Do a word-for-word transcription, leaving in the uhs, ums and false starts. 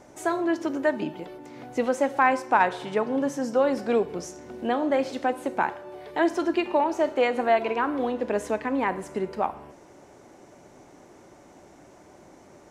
São do estudo da Bíblia. Se você faz parte de algum desses dois grupos, não deixe de participar. É um estudo que com certeza vai agregar muito para a sua caminhada espiritual.